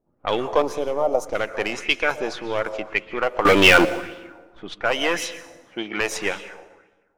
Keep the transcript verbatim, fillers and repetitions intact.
Aún conserva las características de su arquitectura colonial, sus calles, su iglesia,